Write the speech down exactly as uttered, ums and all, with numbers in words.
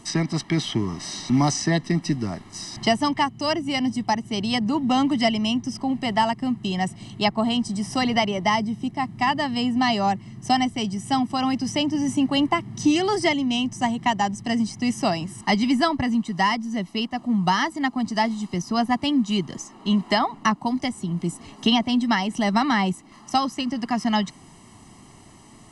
oitocentas pessoas, umas sete entidades. Já são quatorze anos de parceria do Banco de Alimentos com o Pedala Campinas e a corrente de solidariedade fica cada vez maior. Só nessa edição foram oitocentos e cinquenta quilos de alimentos arrecadados para as instituições. A divisão para as entidades é feita com base na quantidade de pessoas atendidas. Então, a conta é simples. Quem atende mais, leva mais. Só o Centro Educacional de